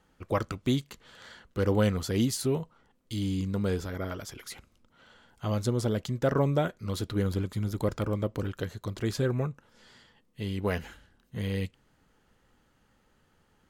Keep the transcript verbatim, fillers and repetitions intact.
el cuarto pick, pero bueno, se hizo y no me desagrada la selección. Avancemos a la quinta ronda, no se tuvieron selecciones de cuarta ronda por el canje con Trey Sermon, y bueno, eh,